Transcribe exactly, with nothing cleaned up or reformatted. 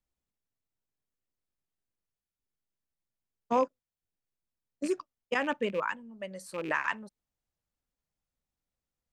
Oh, es colombiana, peruana, venezolana.